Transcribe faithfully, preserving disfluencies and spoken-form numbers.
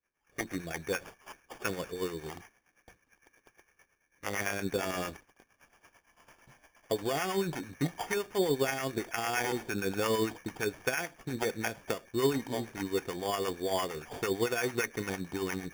pumping my gut somewhat illegally. And uh, around, be careful around the eyes and the nose, because that can get messed up really easily with a lot of water. So what I recommend doing